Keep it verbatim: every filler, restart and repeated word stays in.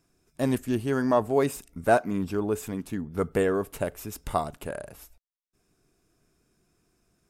And if you're hearing my voice, that means you're listening to the Bear of Texas podcast.